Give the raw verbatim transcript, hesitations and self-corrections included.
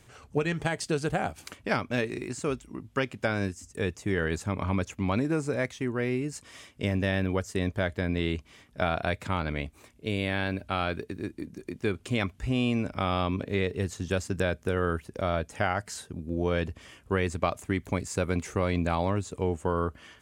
What impacts does it have? Yeah, uh, so it's, break it down into uh, two areas. How, how much money does it actually raise? And then what's the impact on the uh, economy? And uh, the, the campaign, um, it, it suggested that their uh, tax would raise about three point seven trillion dollars over